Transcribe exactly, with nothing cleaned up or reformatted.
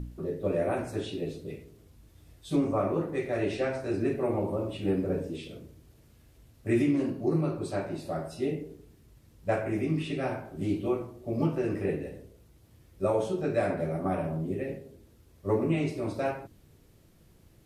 de toleranță și respect. Sunt valori pe care și astăzi le promovăm și le îmbrățișăm. Privim în urmă cu satisfacție, dar privim și la viitor cu multă încredere. La o sută de ani de la Marea Unire, România este un stat